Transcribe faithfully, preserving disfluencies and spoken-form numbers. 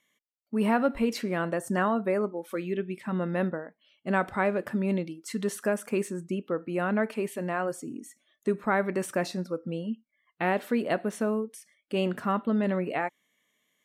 We have a Patreon that's now available for you to become a member in our private community to discuss cases deeper beyond our case analyses through private discussions with me, ad-free episodes, gain complimentary access